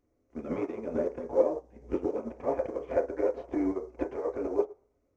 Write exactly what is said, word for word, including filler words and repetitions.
in the meeting, and they think, well, he was willing to talk to us, had the guts to, to talk, and to listen.